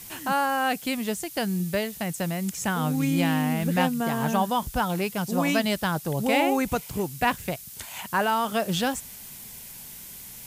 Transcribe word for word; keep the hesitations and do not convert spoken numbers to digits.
Ah, Kim, je sais que tu as une belle fin de semaine qui s'en oui, vient. Vraiment. Mariage. On va en reparler quand tu oui. vas revenir tantôt, OK? Oui, oui, pas de trouble. Parfait. Alors, juste...